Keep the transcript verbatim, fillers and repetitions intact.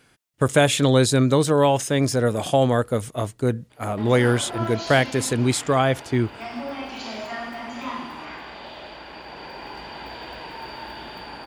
professionalism. Those are all things that are the hallmark of, of good uh, lawyers and good practice, and we strive to